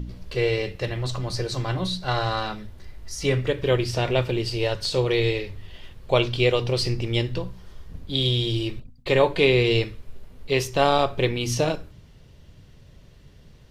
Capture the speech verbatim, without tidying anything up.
que tenemos como seres humanos a siempre priorizar la felicidad sobre cualquier otro sentimiento. Y creo que esta premisa